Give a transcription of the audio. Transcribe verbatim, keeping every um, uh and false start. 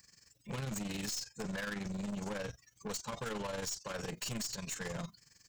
One of these, the Merry Minuet, was popularized by the Kingston Trio.